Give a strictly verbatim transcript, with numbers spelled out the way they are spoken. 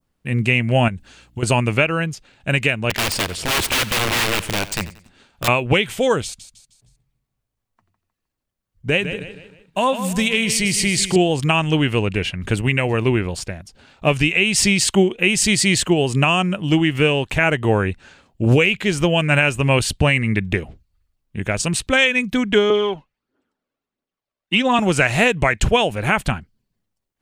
in game one was on the veterans. And again, like I said, a slow start for that team. Uh, Wake Forest. They, they Of the A C C schools, non-Louisville edition, because we know where Louisville stands. Of the A C C schools, non-Louisville category, Wake is the one that has the most splaining to do. You got some splaining to do. Elon was ahead by twelve at halftime.